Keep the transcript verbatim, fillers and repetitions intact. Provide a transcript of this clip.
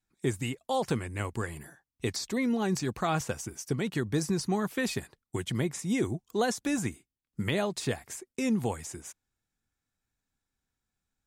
is the ultimate no-brainer. It streamlines your processes to make your business more efficient, which makes you less busy. Mail checks, invoices,